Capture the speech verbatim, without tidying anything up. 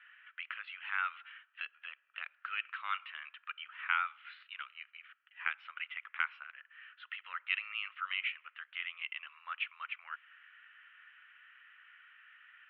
because you have the, the, that good content, but you have, you know, you, you've had somebody take a pass at it. So people are getting the information, but they're getting it in a much, much more...